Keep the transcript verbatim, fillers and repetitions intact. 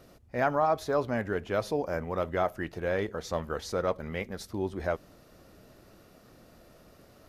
Hey, I'm Rob, sales manager at Jesel, and what I've got for you today are some of our setup and maintenance tools we have.